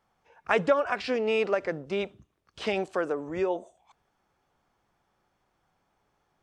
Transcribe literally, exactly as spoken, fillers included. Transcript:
I don't actually need like a deep king for the real